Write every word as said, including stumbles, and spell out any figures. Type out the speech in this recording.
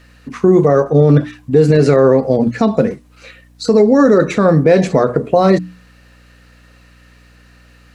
improve our own business, our own company. So the word or term benchmark applies